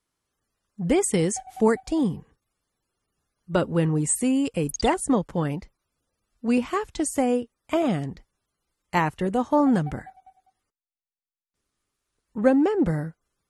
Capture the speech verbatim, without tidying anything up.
This is fourteen. But when we see a decimal point, we have to say and after the whole number. Remember,